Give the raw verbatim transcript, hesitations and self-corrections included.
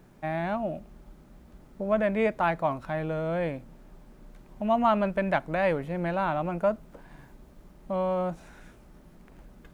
แล้วเพราะว่าแดนดี้ตายก่อนใครเลยเพราะว่ามันมันเป็นดักแด้อยู่ใช่ไหมล่ะแล้วมันก็เออ